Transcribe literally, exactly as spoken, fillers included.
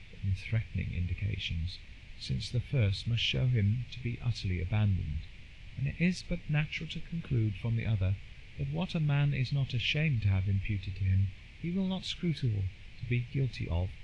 and threatening indications, since the first must show him to be utterly abandoned, and it is but natural to conclude from the other that what a man is not ashamed to have imputed to him, he will not scruple to be guilty of